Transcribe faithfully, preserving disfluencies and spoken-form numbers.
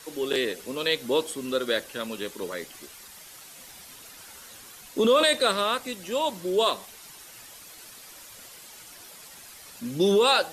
तो बोले, उन्होंने एक बहुत सुंदर व्याख्या मुझे प्रोवाइड की। उन्होंने कहा कि जो बुआ बुआ